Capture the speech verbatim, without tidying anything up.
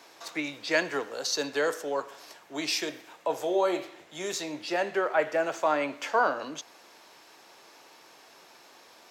to be genderless, and therefore we should avoid using gender-identifying terms